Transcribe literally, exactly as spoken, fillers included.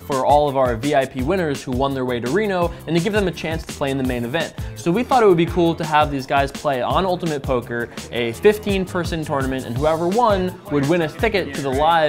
for all of our V I P winners who won their way to Reno and to give them a chance to play in the main event. So we thought it would be cool to have these guys play on Ultimate Poker, a fifteen person tournament, and whoever won would win a ticket to the live